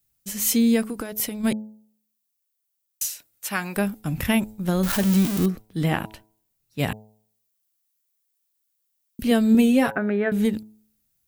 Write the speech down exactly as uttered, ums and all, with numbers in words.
Så sige, jeg kunne godt tænke mig tanker omkring, hvad har livet lært jer? Jeg bliver mere og mere vild